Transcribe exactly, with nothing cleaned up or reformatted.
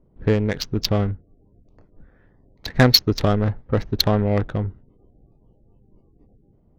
appear next to the time. To cancel the timer, press the timer icon.